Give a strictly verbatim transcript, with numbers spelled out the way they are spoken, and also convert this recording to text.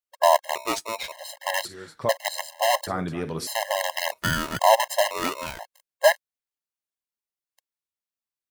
Time to be able to